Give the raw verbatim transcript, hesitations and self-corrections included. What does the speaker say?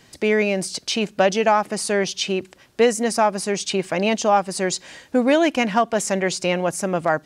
experienced chief budget officers, chief business officers, chief financial officers, who really can help us understand what some of our